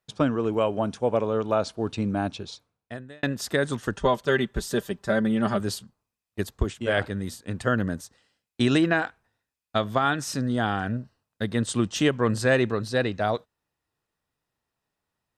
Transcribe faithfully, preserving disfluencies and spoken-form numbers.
He's playing really well. Won twelve out of their last fourteen matches. And then scheduled for twelve thirty Pacific time, and you know how this gets pushed yeah. back in these in tournaments. Elena Avancignan against Lucia Bronzetti. Bronzetti,